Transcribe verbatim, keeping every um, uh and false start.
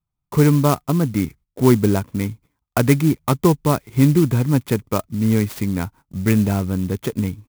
ꯈꯨꯔꯨꯝꯕ ꯑꯃꯗꯤ ꯀꯣꯏꯕ ꯂꯥꯛꯅꯩ꯫ ꯑꯗꯒꯤ ꯑꯇꯣꯞꯄ ꯍꯤꯟꯗꯨ ꯙꯔꯃ ꯆꯠꯄ ꯃꯤꯑꯣꯏꯁꯤꯡꯅ ꯕ꯭ꯔꯤꯟꯗꯥꯕꯟꯗ ꯆꯠꯅꯩ꯫